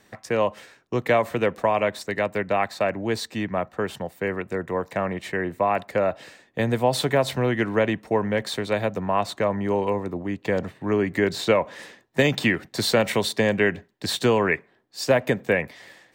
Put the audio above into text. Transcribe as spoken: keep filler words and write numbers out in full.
cocktail. Look out for their products. They got their Dockside whiskey, my personal favorite, their Door County Cherry vodka. And they've also got some really good ready-pour mixers. I had the Moscow Mule over the weekend. Really good. So thank you to Central Standard Distillery. Second thing,